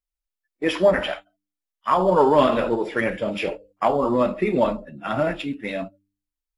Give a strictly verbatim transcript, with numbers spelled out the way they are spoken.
It's wintertime. I want to run that little three hundred ton shovel. I want to run P one at nine hundred G P M